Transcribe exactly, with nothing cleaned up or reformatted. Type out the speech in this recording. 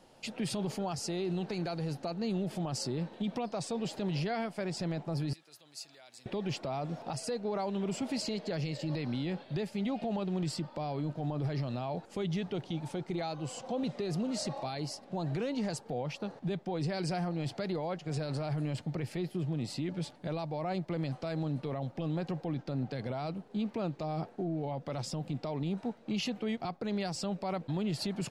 Instituição do Fumacê não tem dado resultado nenhum, Fumacê. Implantação do sistema de georreferenciamento nas visitas domiciliares em todo o estado. Assegurar o número suficiente de agentes de endemia. Definir o comando municipal e o comando regional. Foi dito aqui que foi criados comitês municipais com uma grande resposta. Depois, realizar reuniões periódicas, realizar reuniões com prefeitos dos municípios. Elaborar, implementar e monitorar um plano metropolitano integrado. Implantar o, a Operação Quintal Limpo. Instituir a premiação para municípios